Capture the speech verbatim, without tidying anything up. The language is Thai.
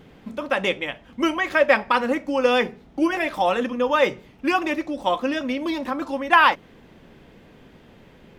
ตั้งแต่เด็กเนี่ยมึงไม่เคยแบ่งปันอะไรให้กูเลยกูไม่เคยขออะไรเลยมึงนะเว้ยเรื่องเดียวที่กูขอคือเรื่องนี้มึงยังทำให้กูไม่ได้